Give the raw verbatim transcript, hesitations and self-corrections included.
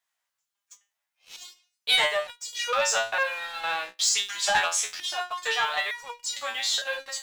Et la dernière petite chose, euh, c'est plus, alors c'est plus euh, partager avec vous un petit bonus, euh, parce